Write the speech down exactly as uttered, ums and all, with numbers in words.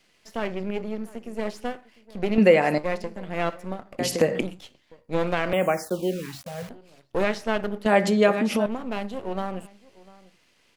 yirmi yedi yirmi sekiz yaşlar ki benim de yani gerçekten hayatıma gerçekten işte ilk yön vermeye başladığım yaşlarda. O yaşlarda bu tercihi yapmış olmam bence olağanüstü.